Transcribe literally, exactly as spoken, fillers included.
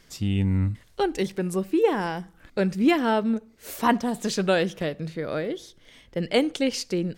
Tien. Und ich bin Sophia. Und wir haben fantastische Neuigkeiten für euch. Denn endlich stehen